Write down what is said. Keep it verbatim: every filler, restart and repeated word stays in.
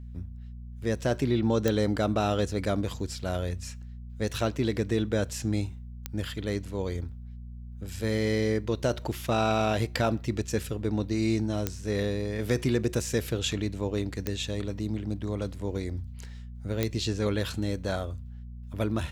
ויצאתי ללמוד עליהם גם בארץ וגם בחוץ לארץ, והתחלתי לגדל בעצמי נחילי דבורים. ובאותה תקופה הקמתי בית ספר במודיעין, אז uh, הבאתי לבית הספר שלי דבורים כדי שהילדים ילמדו על הדבורים, וראיתי שזה הולך נהדר. אבל